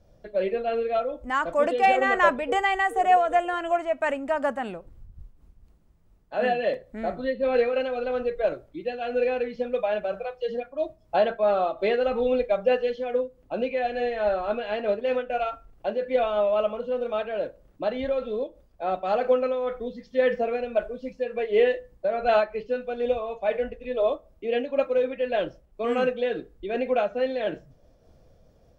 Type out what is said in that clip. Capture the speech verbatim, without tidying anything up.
ఈటల రాజేందర్ గారు నా కొడుకైనా నా బిడ్డనైనా సరే వదలను అని కూడా చెప్పారు ఇంకా గతంలో. అదే అదే తప్పు చేసేవారు ఎవరైనా వదలమని చెప్పారు. ఈటల రాజేందర్ గారి విషయంలో ఆయన బర్తరఫ్ చేసినప్పుడు ఆయన పేదల భూముల్ని కబ్జా చేశాడు, అందుకే ఆయన ఆయన వదిలేయమంటారా అని చెప్పి వాళ్ళ మనుషులందరూ మాట్లాడారు. మరి ఈ రోజు పాలకొండలో two sixty eight survey number two sixty eight by ఏ, తర్వాత క్రిస్టియన్పల్లిలో ఫైవ్ ట్వంటీ త్రీలో ఇవి రెండు కూడా ప్రొహిబిటెడ్ ల్యాండ్స్, కొనడానికి లేదు, ఇవన్నీ కూడా అసైన్ ల్యాండ్స్.